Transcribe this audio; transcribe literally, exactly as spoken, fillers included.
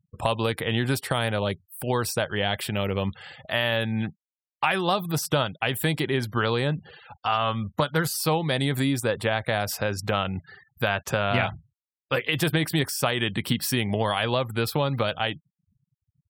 the public, and you're just trying to like force that reaction out of them. And I love the stunt. I think it is brilliant. Um, but there's so many of these that Jackass has done that uh, yeah. like it just makes me excited to keep seeing more. I loved this one, but I